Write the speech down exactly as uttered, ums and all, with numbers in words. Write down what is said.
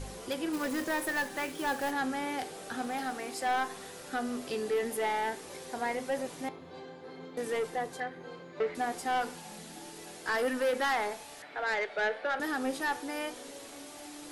लेकिन मुझे तो ऐसा लगता है कि अगर हमें हमें हमेशा, हम इंडियंस हैं, हमारे पास इतने इतना अच्छा इतना अच्छा आयुर्वेदा है हमारे पास, तो हमें हमेशा अपने